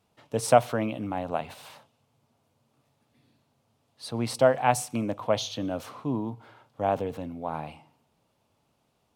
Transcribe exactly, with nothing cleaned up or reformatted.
the suffering in my life. So we start asking the question of who rather than why.